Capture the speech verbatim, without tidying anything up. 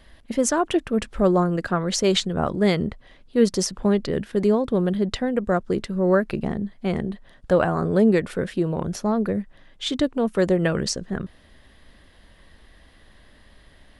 If his object were to prolong the conversation about Lind, he was disappointed, for the old woman had turned abruptly to her work again, and, though Alan lingered for a few moments longer, she took no further notice of him.